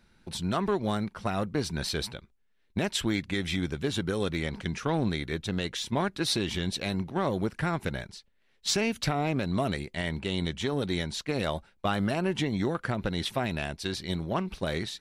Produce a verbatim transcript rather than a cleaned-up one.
World's number one cloud business system. NetSuite gives you the visibility and control needed to make smart decisions and grow with confidence. Save time and money and gain agility and scale by managing your company's finances in one place